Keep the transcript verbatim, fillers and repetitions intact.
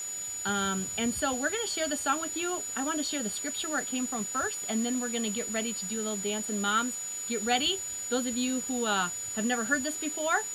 Um, and so we're going to share the song with you. I want to share the scripture where it came from first, and then we're going to get ready to do a little dance. And moms, get ready. Those of you who uh, have never heard this before,